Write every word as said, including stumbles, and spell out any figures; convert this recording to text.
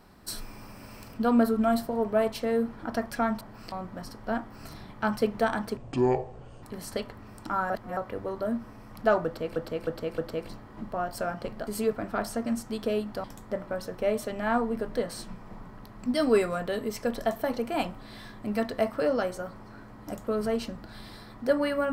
Don't mess with noise for Raichu. Attack time. Don't mess with that. And take that and take that. Give a stick. I helped it will do. That would take, would take, would take, would take. But so I take that. zero point five seconds. D K. Don't. Then press OK. So now we got this. Then what we want to do is go to effect again and go to equalizer, equalization. Then we want